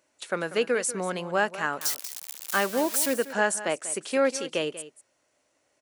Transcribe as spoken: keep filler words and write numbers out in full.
from a vigorous morning workout. I walk through the Perspex security gates